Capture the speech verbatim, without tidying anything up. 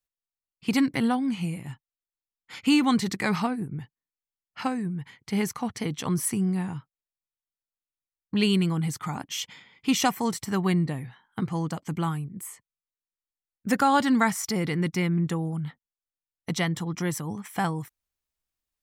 He didn't belong here. He wanted to go home. Home to his cottage on Singeur. Leaning on his crutch, he shuffled to the window and pulled up the blinds. The garden rested in the dim dawn. A gentle drizzle fell.